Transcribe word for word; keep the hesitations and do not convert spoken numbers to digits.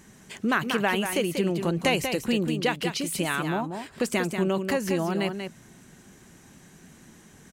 ma, ma che va inserito in un contesto, contesto e quindi, quindi già che ci siamo, questa è anche un'occasione